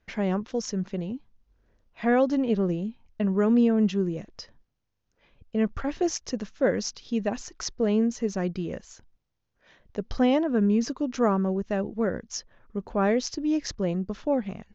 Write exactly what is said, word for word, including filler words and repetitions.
Triumphal Symphony, Harold in Italy, and Romeo and Juliet. In a preface to the first he thus explains his ideas. The plan of a musical drama without words requires to be explained beforehand.